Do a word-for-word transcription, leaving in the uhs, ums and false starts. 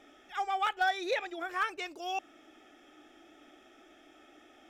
เอามาวัดเลยเฮียมันอยู่ข้างๆเตียงกู